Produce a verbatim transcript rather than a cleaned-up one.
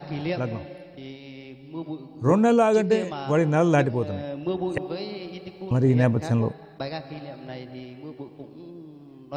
లగ్నం. రెండు నెలలు ఆగంటే వాడి నెలలు దాటిపోతున్నాయి. మరి ఈ నేపథ్యంలో